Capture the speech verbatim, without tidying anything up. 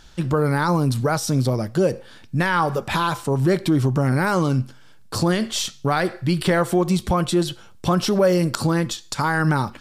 think Brendan Allen's wrestling is all that good. Now, the path for victory for Brendan Allen, clinch, right? Be careful with these punches. Punch your way in, clinch, tire him out.